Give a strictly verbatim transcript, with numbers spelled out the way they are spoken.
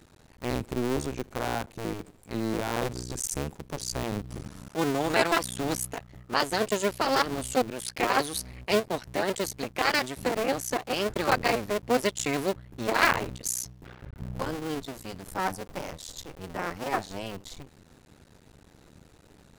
entre o uso de crack e AIDS de cinco por cento. O número assusta, mas antes de falarmos sobre os casos, é importante explicar a diferença entre o H I V positivo e a AIDS. Quando o indivíduo faz o teste e dá reagente,